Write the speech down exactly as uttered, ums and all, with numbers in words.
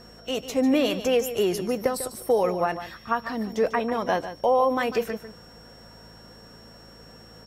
It, to me, this is, with those four one, I can do, I know that all my different